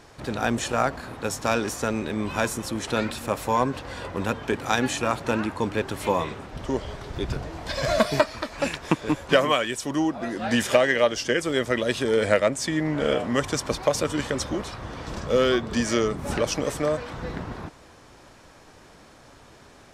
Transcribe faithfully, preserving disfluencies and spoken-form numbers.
In einem Schlag, das Teil ist dann im heißen Zustand verformt und hat mit einem Schlag dann die komplette Form. Puh. Bitte. Ja, hör mal, jetzt wo du die Frage gerade stellst und den Vergleich äh, heranziehen äh, möchtest, das passt natürlich ganz gut. Äh, diese Flaschenöffner